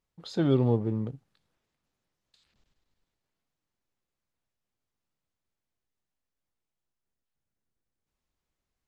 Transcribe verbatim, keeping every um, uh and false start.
Çok seviyorum o filmi.